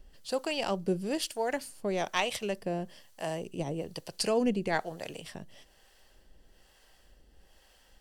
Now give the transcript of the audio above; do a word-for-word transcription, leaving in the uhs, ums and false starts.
Zo kun je al bewust worden voor jouw eigenlijke, uh, ja, de patronen die daaronder liggen.